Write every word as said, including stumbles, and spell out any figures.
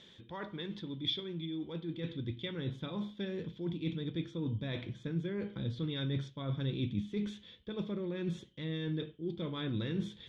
Department will be showing you what you get with the camera itself. uh, forty-eight megapixel back sensor, uh, Sony I M X five eighty-six, telephoto lens and ultra wide lens.